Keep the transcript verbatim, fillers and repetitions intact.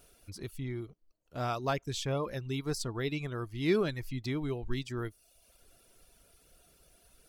If you uh, like the show, and leave us a rating and a review. And if you do, we will read your review.